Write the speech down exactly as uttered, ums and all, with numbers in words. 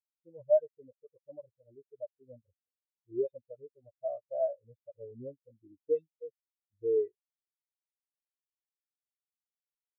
quisimos dar es que nosotros somos regionalistas de partido en región. Hoy día Santa Rita hemos estado acá en esta reunión con dirigentes de